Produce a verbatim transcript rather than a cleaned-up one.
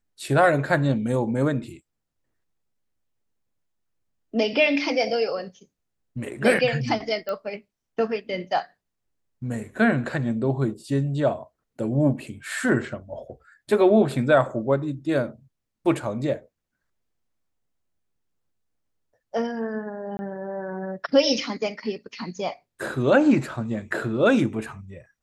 其他人看见没有没问题，每个人看见都有问题，每个每个人人看见看见都会都会尖叫。每个人看见都会尖叫的物品是什么火？这个物品在火锅地店不常见，呃，可以常见，可以不常见。可以常见，可以不常见。